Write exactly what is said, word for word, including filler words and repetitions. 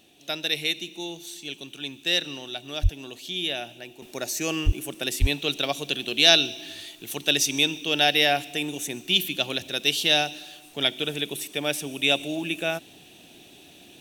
estándares éticos y el control interno, las nuevas tecnologías, la incorporación y fortalecimiento del trabajo territorial, el fortalecimiento en áreas técnico-científicas o la estrategia con actores del ecosistema de seguridad pública.